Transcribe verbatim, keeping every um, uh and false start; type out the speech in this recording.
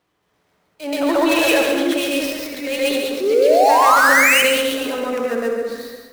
In only a few cases, they institute that administration among the members.